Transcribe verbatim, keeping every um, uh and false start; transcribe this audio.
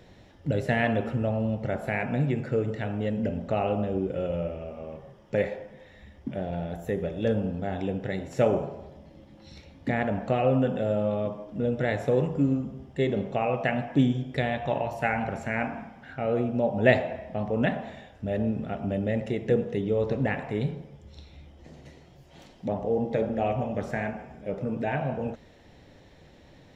đời xa được nông trà sát nó dương khơi tham miên đầm co từ bể xây vật lưng và lưng trái sâu ca đầm co lưng trái sâu cứ cái đầm co tăng pi ca co sang trà sát hơi một lệ bằng vốn đấy mình mình mình khi tôm thì vô tôi đại tí bằng ôn tôm đó không trà sát ở phun đá bằng